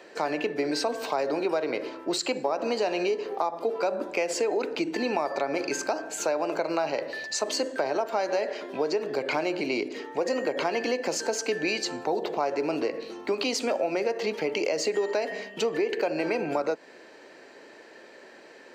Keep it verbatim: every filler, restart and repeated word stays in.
खाने के बेमिसाल फ़ायदों के बारे में। उसके बाद में जानेंगे आपको कब, कैसे और कितनी मात्रा में इसका सेवन करना है। सबसे पहला फ़ायदा है वज़न घटाने के लिए। वज़न घटाने के लिए खसखस के बीज बहुत फ़ायदेमंद है क्योंकि इसमें ओमेगा थ्री फैटी एसिड होता है जो वेट करने में मदद